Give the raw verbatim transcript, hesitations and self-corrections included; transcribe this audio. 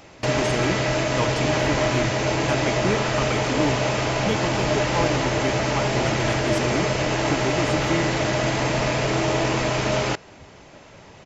trên thế giới, đó chính là huyện Hòa Bình, đạt bảy quyết và bảy chuyên môn. Đây có thể được coi là một huyện thoại của ngành điện ảnh thế giới, cùng với nội dung phim